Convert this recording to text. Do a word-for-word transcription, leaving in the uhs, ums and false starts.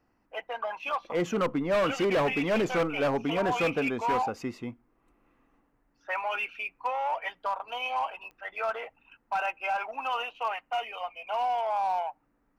es tendencioso. Es una opinión, sí, las opiniones son las opiniones son tendenciosas, sí, sí. Se modificó el torneo en inferiores para que alguno de esos estadios donde no